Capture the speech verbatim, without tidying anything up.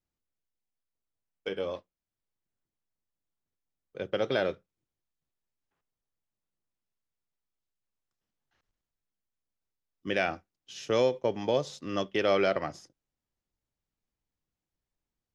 Pero, eh, pero claro, mira, yo con vos no quiero hablar más.